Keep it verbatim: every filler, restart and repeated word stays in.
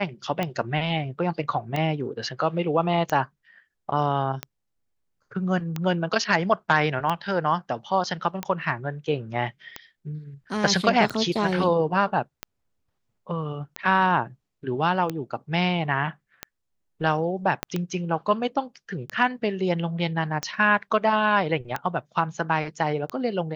แบ่งเขาแบ่งกับแม่ก็ยังเป็นของแม่อยู่แต่ฉันก็ไม่รู้ว่าแม่จะเออคือเงินเงินมันก็ใช้หมดไปเนาะเนาะเธอเนาะแต่พ่อฉันเขาเป็นคนหาเงินเก่งไงอืมอ่าแต่ฉันฉัก็แอบนก็เข้าใจคิดนะเธอว่าแบบเออถ้าหรือว่าเราอยู่กับแม่นะแล้วแบบจริงๆเราก็ไม่ต้องถึงขั้นไปเรียนโรงเรียนนานาชาติก็ได้อะไรอย่างเงี้ยเอาแบบความสบายใจแล้วก็เรียนโรงเรียน